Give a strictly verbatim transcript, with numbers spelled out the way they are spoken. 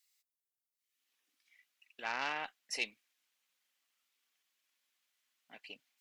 La A, sí, aquí.